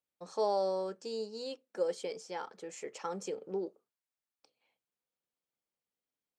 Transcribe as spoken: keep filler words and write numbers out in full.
然后第一个选项就是长颈鹿。